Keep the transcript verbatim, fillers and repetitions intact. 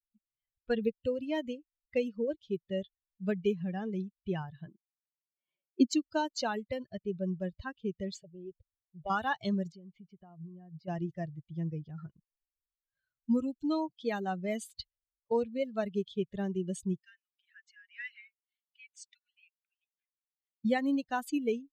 ਪਰ ਵਿਕਟੋਰੀਆ ਦੇ ਕਈ ਹੋਰ ਖੇਤਰ ਵੱਡੇ ਹੜ੍ਹਾਂ ਲਈ ਤਿਆਰ ਹਨ। ਇਚੁਕਾ, ਚਾਰਲਟਨ ਅਤੇ ਬਨਬਰਥਾ ਖੇਤਰ ਸਮੇਤ ਬਾਰਾਂ ਐਮਰਜੈਂਸੀ ਚੇਤਾਵਨੀਆਂ ਜਾਰੀ ਕਰ ਦਿੱਤੀਆਂ ਗਈਆਂ ਹਨ। ਮੋਰੂਪਨੋ, ਕਿਆਲਾ ਵੈਸਟ, ਔਰਵਿਲ ਵਰਗੇ ਖੇਤਰਾਂ ਦੇ ਵਸਨੀਕਾਂ ਨੂੰ ਕਿਹਾ ਜਾ ਰਿਹਾ ਹੈ ਕਿ it's too late to leave, ਯਾਨੀ ਨਿਕਾਸੀ ਲਈ